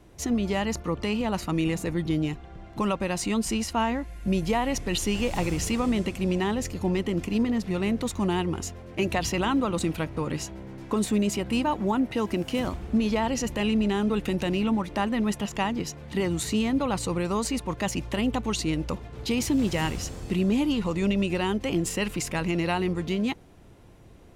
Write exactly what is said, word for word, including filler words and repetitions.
Millares protege a las familias de Virginia. Con la operación Ceasefire, Millares persigue agresivamente criminales que cometen crímenes violentos con armas, encarcelando a los infractores. Con su iniciativa One Pill Can Kill, Millares está eliminando el fentanilo mortal de nuestras calles, reduciendo la sobredosis por casi treinta por ciento. Jason Millares, primer hijo de un inmigrante en ser fiscal general en Virginia,